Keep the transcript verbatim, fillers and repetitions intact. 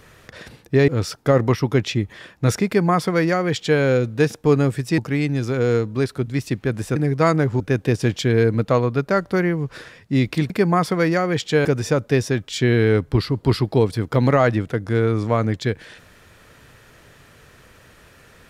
Я скарбошукачі. Наскільки масове явище, десь по неофіційній Україні близько двісті п'ятдесят даних, тисяч металодетекторів і кілька масове явище, п'ятдесят тисяч пошуковців, камрадів так званих. Чи